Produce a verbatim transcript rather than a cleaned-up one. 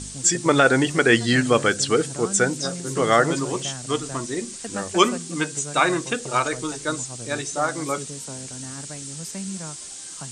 sieht man leider nicht mehr. Der Yield war bei zwölf Prozent. Überragend. Wenn du rutscht, wird es man sehen. Ja. Und mit deinem Tipp, Radek, muss ich ganz ehrlich sagen, läuft